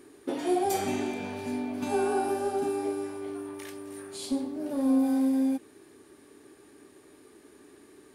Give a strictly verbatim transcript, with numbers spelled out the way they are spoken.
ฉัน